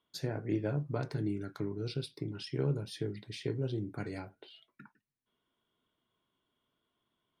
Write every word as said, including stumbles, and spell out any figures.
En la seva vida va tenir la calorosa estimació dels seus deixebles imperials.